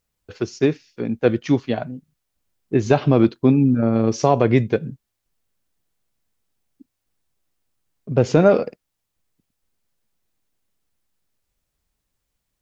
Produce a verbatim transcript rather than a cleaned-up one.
في الصيف انت بتشوف يعني الزحمة بتكون آه، صعبة جدا. بس انا